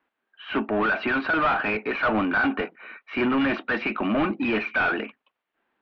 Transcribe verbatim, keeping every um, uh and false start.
Su población salvaje es abundante, siendo una especie común y estable.